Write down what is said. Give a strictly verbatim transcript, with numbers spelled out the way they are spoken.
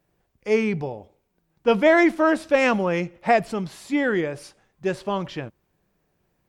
Abel. The very first family had some serious dysfunction.